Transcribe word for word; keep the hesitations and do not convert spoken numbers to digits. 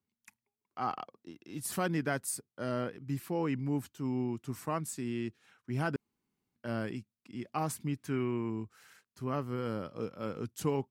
uh, it's funny that uh, before he moved to, to France, he, we had, uh, he, he asked me to, to have a, a, a talk